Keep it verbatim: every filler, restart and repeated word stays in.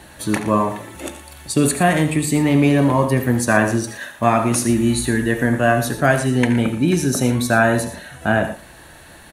as well. So it's kind of interesting. They made them all different sizes. Well, obviously these two are different, but I'm surprised they didn't make these the same size. Uh,